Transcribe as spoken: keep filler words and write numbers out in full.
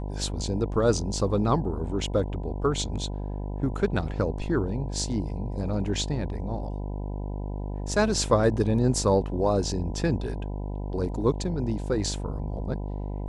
This was in the presence of a number of respectable persons who could not help hearing, seeing, and understanding all. Satisfied that an insult was intended, Blake looked him in the face for a moment